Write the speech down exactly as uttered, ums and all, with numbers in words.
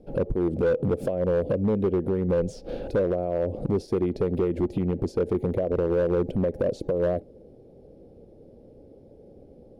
approved the, the final amended agreements to allow the city to engage with Union Pacific and Capital Railroad to make that spur act